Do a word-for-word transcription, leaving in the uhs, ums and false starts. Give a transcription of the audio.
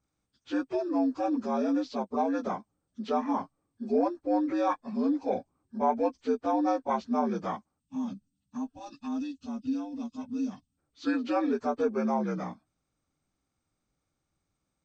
ᱪᱮᱛᱚᱱ ᱱᱚᱝᱠᱟᱱ ᱜᱟᱭᱟᱱᱮ ᱥᱟᱯᱲᱟᱣ ᱞᱮᱫᱟ ᱡᱟᱦᱟᱸ ᱜᱚᱱ ᱯᱚᱱ ᱨᱮᱭᱟᱜ ᱦᱟᱹᱱ ᱠᱚ ᱵᱟᱵᱚᱫ ᱪᱮᱛᱟᱣᱱᱟᱭ ᱯᱟᱥᱱᱟᱣ ᱞᱮᱫᱟ ᱟᱨ ᱟᱯᱟᱱ ᱟᱹᱨᱤ ᱠᱟᱫᱤᱭᱟᱣ ᱨᱟᱠᱟᱵ ᱨᱮᱭᱟᱜ ᱥᱤᱨᱡᱚᱱ ᱞᱮᱠᱟᱛᱮ ᱵᱮᱱᱟᱣ ᱞᱮᱱᱟ।